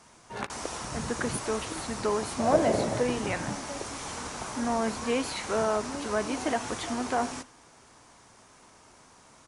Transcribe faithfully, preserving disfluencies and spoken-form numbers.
Это костел Святого Симона и Святой Елены. Но здесь в путеводителях почему-то